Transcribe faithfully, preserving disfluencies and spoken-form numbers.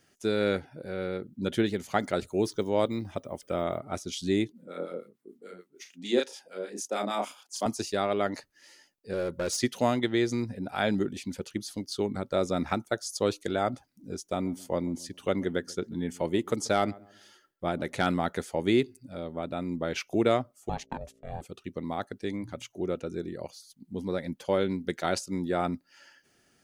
äh, natürlich in Frankreich groß geworden, hat auf der H S G äh, studiert, äh, ist danach zwanzig Jahre lang äh, bei Citroën gewesen, in allen möglichen Vertriebsfunktionen, hat da sein Handwerkszeug gelernt, ist dann von Citroën gewechselt in den V W-Konzern, war in der Kernmarke V W, äh, war dann bei Skoda, Vorstand für Vertrieb und Marketing, hat Skoda tatsächlich auch, muss man sagen, in tollen, begeisternden Jahren